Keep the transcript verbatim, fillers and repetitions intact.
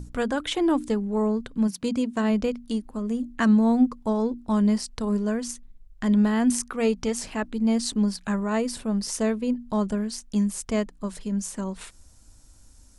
Production of the world must be divided equally among all honest toilers, and man's greatest happiness must arise from serving others instead of himself.